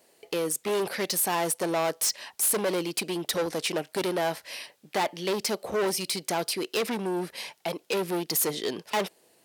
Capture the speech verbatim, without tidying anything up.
is being criticized a lot, similarly to being told that you're not good enough, that later cause you to doubt your every move and every decision. And